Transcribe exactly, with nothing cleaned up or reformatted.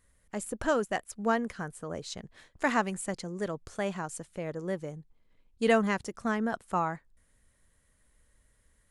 I suppose that's one consolation for having such a little playhouse affair to live in. You don't have to climb up far.